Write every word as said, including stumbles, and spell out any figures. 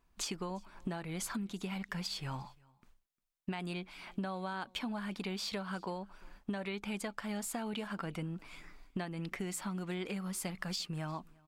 치고 너를 섬기게 할 것이요 만일 너와 평화하기를 싫어하고 너를 대적하여 싸우려 하거든 너는 그 성읍을 에워쌀 것이며